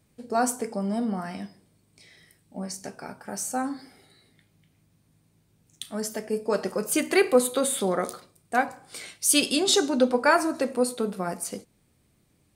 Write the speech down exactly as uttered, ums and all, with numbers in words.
І пластику немає. Ось така краса. Ось такий котик. Оці три по сто сорок. Так? Всі інші буду показувати по сто двадцять.